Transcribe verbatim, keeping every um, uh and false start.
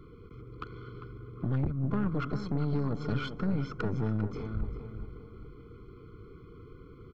Моя бабушка смеется, что ей сказать?